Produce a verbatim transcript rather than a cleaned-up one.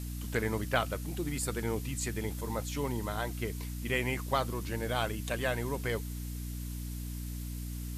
tutte le novità dal punto di vista delle notizie e delle informazioni, ma anche direi nel quadro generale italiano e europeo